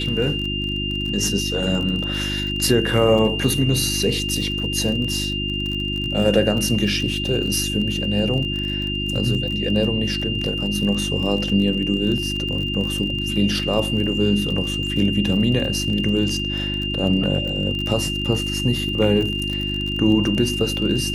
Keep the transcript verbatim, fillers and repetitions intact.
will, ist es ähm, circa plus minus sechzig Prozent äh, der ganzen Geschichte ist für mich Ernährung. Also wenn die Ernährung nicht stimmt, dann kannst du noch so hart trainieren, wie du willst und noch so viel schlafen, wie du willst und noch so viele Vitamine essen, wie du willst, dann äh, passt, passt es nicht, weil du, du bist, was du isst.